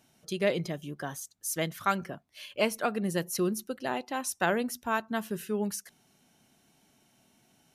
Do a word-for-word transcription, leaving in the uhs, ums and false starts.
Interviewgast Sven Franke. Er ist Organisationsbegleiter, Sparringspartner für Führungskräfte